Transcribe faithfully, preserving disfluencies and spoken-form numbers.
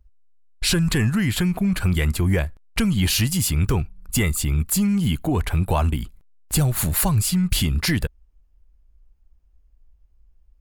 深圳瑞声工程研究院正以实际行动践行精益过程管理，交付放心品质的